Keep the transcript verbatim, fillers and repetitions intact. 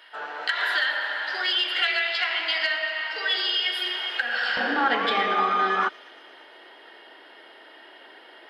Elsa, please, can I go to Chattanooga? Please? Ugh, not again, Anna.